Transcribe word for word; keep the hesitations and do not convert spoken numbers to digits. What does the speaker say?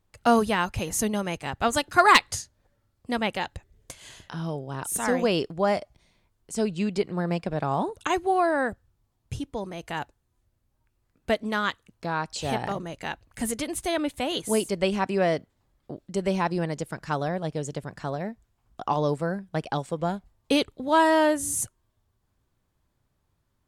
Oh, yeah. Okay. So no makeup. I was like, correct. No makeup. Oh, wow. Sorry. So wait, what? So you didn't wear makeup at all? I wore people makeup, but not gotcha. hippo makeup because it didn't stay on my face. Wait, did they have you a, did they have you in a different color? Like it was a different color all over, like Elphaba? It was